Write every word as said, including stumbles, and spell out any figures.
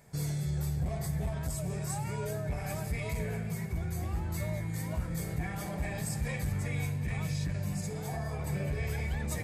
What once was ruled by fear now has fifteen nations ordered.